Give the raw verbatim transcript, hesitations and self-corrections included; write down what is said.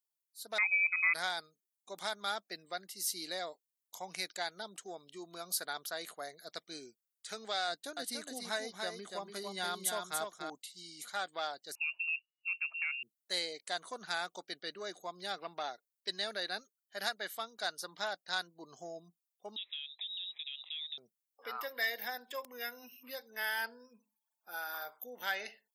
สบายทานก็ผ่านมาเป็นวันที่สี่แล้วของเหตุการณ์น้ำท่วมอยู่เมืองสนามไซแขวงอัตตปือถึงว่าเจ้าหน้าที่กู้ภัยจะมีความพยายามซอกหาผู้ที่คาดว่าจะแต่การค้นหาก็เป็นไปด้วยความยากลำบากเป็นแนวใดนั้นให้ท่านไปฟังการสัมภาษณ์ท่านบุญโฮมผมเป็นจังได๋ท่านเจ้าเมืองเรียกงานอ่ากู้ภัย